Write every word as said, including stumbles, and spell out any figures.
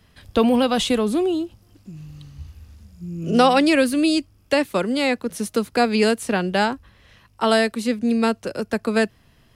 Tomuhle vaši rozumí? No, oni rozumí té formě jako cestovka, výlet, sranda, ale jakože vnímat takové